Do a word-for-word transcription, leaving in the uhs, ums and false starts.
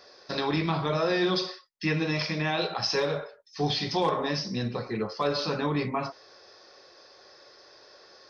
aneurismas verdaderos tienden en general a ser fusiformes, mientras que los falsos aneurismas